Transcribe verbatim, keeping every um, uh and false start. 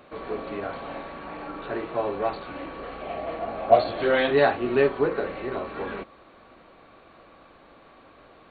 with the, uh, how do you call it, Rasta? Rastafarian? Yeah, he lived with her, you know, for